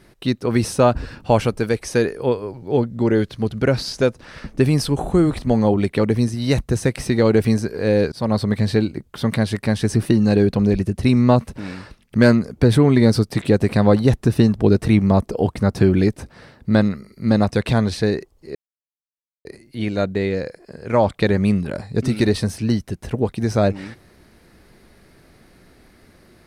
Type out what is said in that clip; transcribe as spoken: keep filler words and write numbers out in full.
och vissa har så att det växer och, och går ut mot bröstet. Det finns så sjukt många olika och det finns jättesexiga och det finns eh, sådana som, är kanske, som kanske, kanske ser finare ut om det är lite trimmat. Mm. Men personligen så tycker jag att det kan vara jättefint både trimmat och naturligt. Men, men att jag kanske gillar det rakare mindre. Jag tycker mm. det känns lite tråkigt. Det är så här... Mm.